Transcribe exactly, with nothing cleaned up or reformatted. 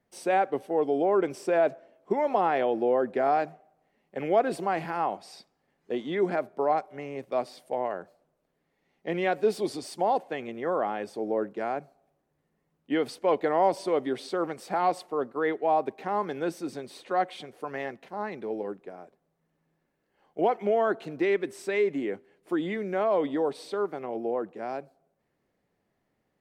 sat before the Lord and said, "Who am I, O Lord God, and what is my house, that you have brought me thus far? And yet this was a small thing in your eyes, O Lord God. You have spoken also of your servant's house for a great while to come, and this is instruction for mankind, O Lord God. What more can David say to you? For you know your servant, O Lord God.